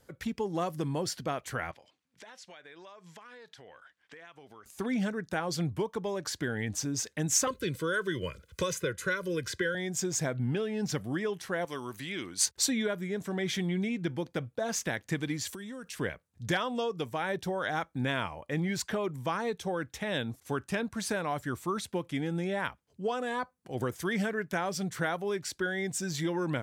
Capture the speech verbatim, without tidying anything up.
What people love the most about travel. That's why they love Viator. They have over three hundred thousand bookable experiences and something for everyone. Plus, their travel experiences have millions of real traveler reviews, so you have the information you need to book the best activities for your trip. Download the Viator app now and use code Viator ten for ten percent off your first booking in the app. One app, over three hundred thousand travel experiences you'll remember.